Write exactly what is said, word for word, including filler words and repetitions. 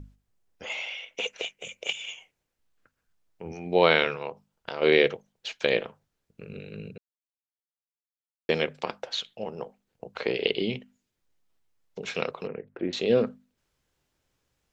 Eh, eh, eh, eh. Bueno, a ver, espera. Mm, ¿tener patas o no? Ok. Funcionar con electricidad.